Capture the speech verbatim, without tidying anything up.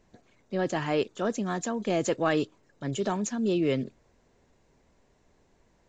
呢位就係佐治亞州嘅席位，民主黨參議員。